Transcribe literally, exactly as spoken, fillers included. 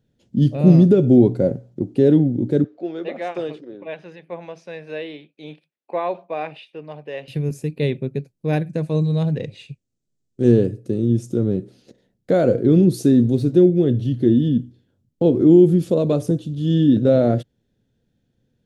E Hum, comida boa, cara. Eu quero, eu quero comer legal. bastante Com mesmo. essas informações aí, em qual parte do Nordeste você quer ir? Porque claro que tá falando do Nordeste. É, tem isso também. Cara, eu não sei, você tem alguma dica aí? Ó, eu ouvi falar bastante de da